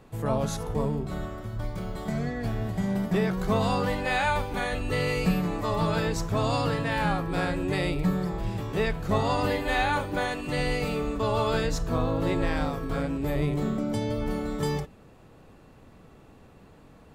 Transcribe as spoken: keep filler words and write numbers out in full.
Frost quote. They're calling out my name, boys, calling out my name. They're calling out my name, boys, calling out my name.